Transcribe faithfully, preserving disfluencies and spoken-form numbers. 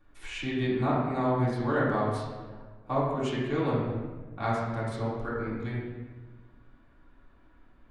She did not know his whereabouts. How could she kill him? Asked Axel pertinently.